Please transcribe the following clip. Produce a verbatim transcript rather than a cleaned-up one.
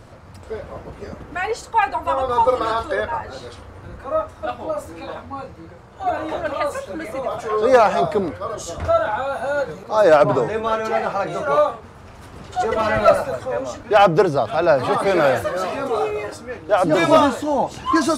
معليش تقعد اون فا نهضر معاها دقيقه. الكره خلاص كالحمال هي راح نكمل. اه يا عبدو يا عبد الرزاق، علاه شوف هنا يا عبد الرزاق.